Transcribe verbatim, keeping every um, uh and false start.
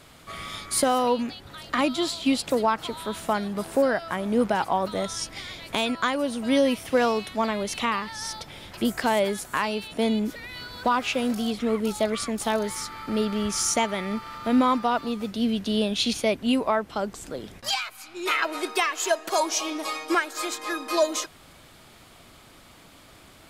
So I just used to watch it for fun before I knew about all this, and I was really thrilled when I was cast because I've been watching these movies ever since I was maybe seven. My mom bought me the D V D and she said, "You are Pugsley." Yes! Now with a dash of potion, my sister blows.